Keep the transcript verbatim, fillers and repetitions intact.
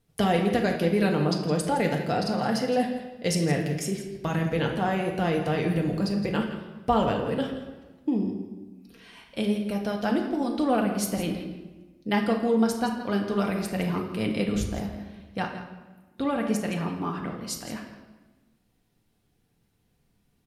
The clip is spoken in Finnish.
Tai mitä kaikkea viranomaiset voisi tarjota kansalaisille, esimerkiksi parempina tai, tai, tai yhdenmukaisempina palveluina. Hmm. Eli tota, nyt puhun tulorekisterin näkökulmasta. Olen tulorekisterihankkeen edustaja ja tulorekisterihan on mahdollistaja.